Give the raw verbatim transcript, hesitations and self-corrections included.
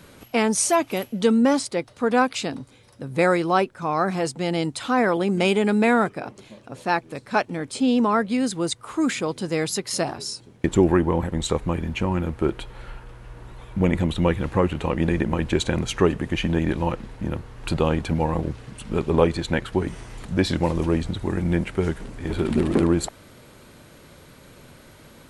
And second, domestic production. The very light car has been entirely made in America, a fact the Kuttner team argues was crucial to their success. It's all very well having stuff made in China, but when it comes to making a prototype, you need it made just down the street because you need it like, you know, today, tomorrow, at the latest next week. This is one of the reasons we're in Lynchburg, is that there, there is